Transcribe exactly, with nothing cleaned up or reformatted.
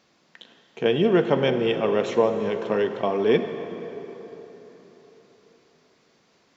Can you recommend me a restaurant near Karikal Lane